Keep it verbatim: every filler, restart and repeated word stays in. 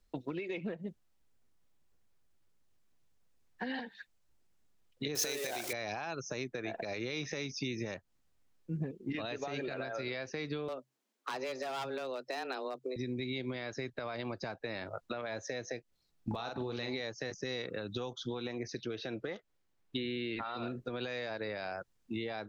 भूल ही गई मैं। ये सही तरीका है यार, सही तरीका है, यही सही चीज है। ऐसे ही करना चाहिए। ऐसे ही जो हाजिर जवाब लोग होते हैं ना, वो अपनी जिंदगी में ऐसे ही तबाही मचाते हैं। मतलब ऐसे ऐसे बात बोलेंगे, ऐसे ऐसे जोक्स बोलेंगे सिचुएशन पे कि हाँ। तुम तो मिले, अरे यार ये